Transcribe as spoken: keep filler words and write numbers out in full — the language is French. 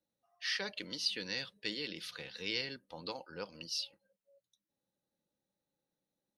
Chaque missionnaire payait les frais réels pendant leur mission.